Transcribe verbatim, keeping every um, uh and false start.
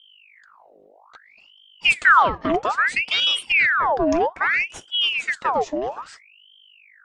Datos indicados. Estados Unidos.